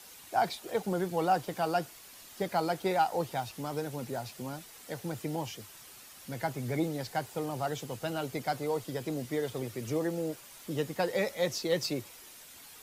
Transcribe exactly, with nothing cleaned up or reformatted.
Εντάξει, έχουμε πει πολλά και καλά και, καλά και όχι άσχημα, δεν έχουμε πει άσχημα. Έχουμε θυμώσει. Με κάτι γκρίνιες, κάτι θέλω να βαρέσω το πέναλτι, κάτι όχι γιατί μου πήρε στο γλυφιτζούρι μου. Γιατί, ε, έτσι, έτσι.